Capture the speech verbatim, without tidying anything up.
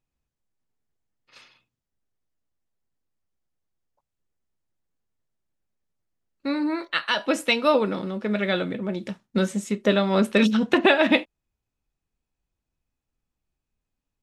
Ujú. Ah, ah, pues tengo uno, uno que me regaló mi hermanita. No sé si te lo mostré la otra vez.